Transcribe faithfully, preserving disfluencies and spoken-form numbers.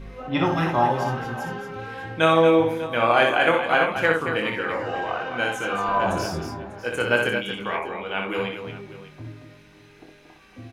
You don't like olives on pizza? No, no, I I don't I don't care for vinegar a whole lot, and that's a Oh, I that's a see. that's a that's a me problem, and I'm willing